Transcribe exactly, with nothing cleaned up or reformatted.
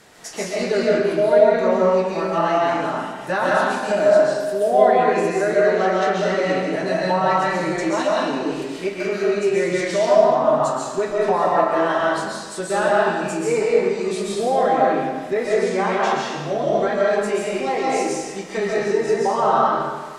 can either be fluorine, bromine, or iodine. That's because fluorine is very electronegative and it binds very tightly. It creates very strong bonds with carbon atoms. So that means if we use fluorine, this reaction won't readily take place because this bond